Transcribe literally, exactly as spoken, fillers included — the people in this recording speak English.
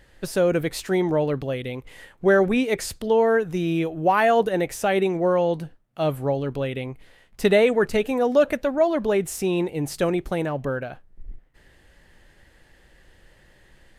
episode of Extreme Rollerblading, where we explore the wild and exciting world of rollerblading. Today, we're taking a look at the rollerblade scene in Stony Plain, Alberta.